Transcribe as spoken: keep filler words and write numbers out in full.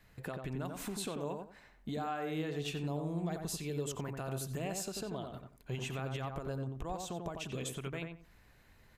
Cup não funcionou e aí a gente não vai conseguir ler os comentários dessa semana. A gente vai adiar para ler no próximo parte dois, tudo bem?